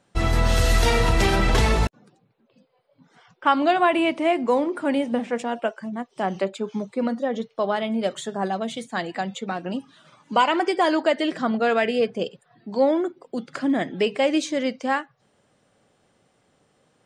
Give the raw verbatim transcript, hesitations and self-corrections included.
खामगळवाडी येथे गौण खनिज भ्रष्टाचार प्रकरणात राज्याचे उपमुख्यमंत्री अजित पवार यांनी लक्ष घालावं अशी स्थानिकांची मागणी। बारामती तालुक्यातील खामगळवाडी येथे गौण उत्खनन बेकायदेशीररित्या